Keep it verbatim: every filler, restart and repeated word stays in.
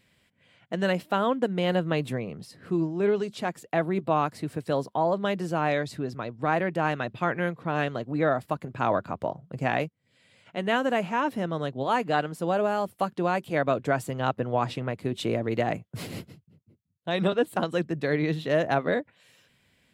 And then I found the man of my dreams, who literally checks every box, who fulfills all of my desires, who is my ride or die, my partner in crime. Like, we are a fucking power couple, okay? And now that I have him, I'm like, well, I got him, so what the fuck do I care about dressing up and washing my coochie every day? I know that sounds like the dirtiest shit ever,